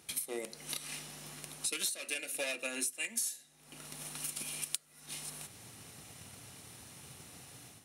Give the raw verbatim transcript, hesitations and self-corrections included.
before. So just identify those things.